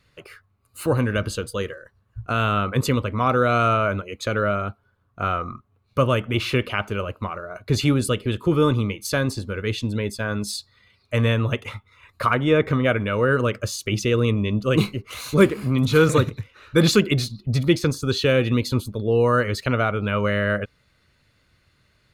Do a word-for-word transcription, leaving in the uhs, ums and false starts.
like four hundred episodes later. Um, and same with like Madara and like et cetera. Um, but like they should have captured it like Madara because he was like he was a cool villain. He made sense. His motivations made sense. And then like Kaguya coming out of nowhere, like a space alien ninja, like like ninjas, like that just like it just didn't make sense to the show. It didn't make sense with the lore. It was kind of out of nowhere.